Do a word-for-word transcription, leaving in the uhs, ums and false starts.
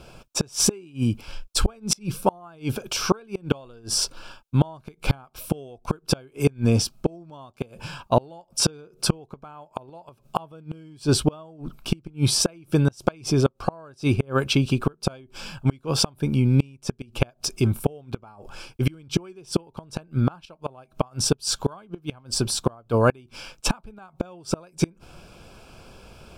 to see twenty-five trillion dollars market cap for crypto in this bull market. A lot to talk about, a lot of other news as well. Keeping you safe in the space is a priority here at Cheeky Crypto, and we've got something you need to be kept informed about. If you enjoy this sort of content, mash up the like button, subscribe if you haven't subscribed already, tap in that bell, selecting